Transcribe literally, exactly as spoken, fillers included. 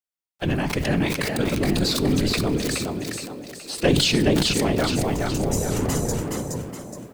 and an academic at the London School of Economics. Stay tuned to find out more.